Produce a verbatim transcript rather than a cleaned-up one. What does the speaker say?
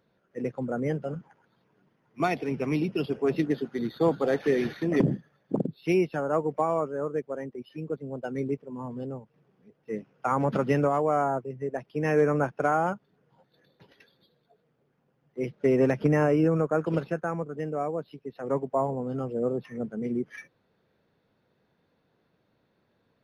el escombramiento, ¿no? Más de treinta mil litros se puede decir que se utilizó para este incendio. Sí, se habrá ocupado alrededor de cuarenta y cinco, cincuenta mil litros más o menos. Este, estábamos trayendo agua desde la esquina de Verón de Astrada. Este, de la esquina de ahí de un local comercial estábamos trayendo agua, así que se habrá ocupado más o menos alrededor de cincuenta mil litros.